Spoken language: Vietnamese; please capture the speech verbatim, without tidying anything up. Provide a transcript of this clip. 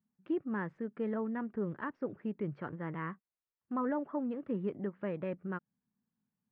kíp mà sư kê lâu năm thường áp dụng khi tuyển chọn gà đá. Màu lông không những thể hiện được vẻ đẹp mà